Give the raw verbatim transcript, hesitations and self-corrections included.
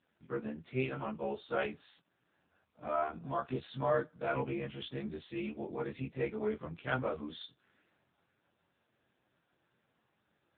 Then Tatum on both sites. Uh, Marcus Smart, that'll be interesting to see. What, what does he take away from Kemba, who's